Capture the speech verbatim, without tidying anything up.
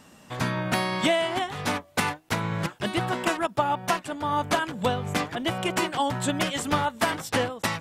Yeah. And if I care about better more than wealth, and if getting old to me is more than stealth,